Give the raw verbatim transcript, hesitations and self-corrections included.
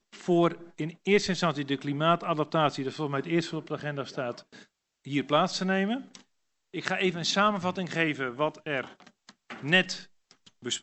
voor in eerste instantie de klimaatadaptatie, dat volgens mij het eerste wat op de agenda staat, hier plaats te nemen. Ik ga even een samenvatting geven wat er net besproken